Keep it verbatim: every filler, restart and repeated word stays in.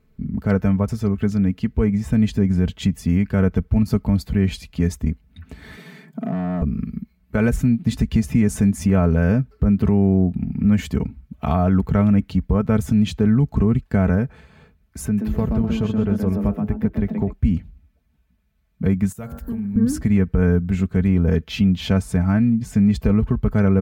care te învață să lucrezi în echipă, există niște exerciții care te pun să construiești chestii. Pe alea sunt niște chestii esențiale pentru, nu știu, a lucra în echipă, dar sunt niște lucruri care sunt, sunt foarte ușor, ușor de rezolvat de către copii. Exact cum mm-hmm. scrie pe jucăriile cinci șase ani, sunt niște lucruri pe care le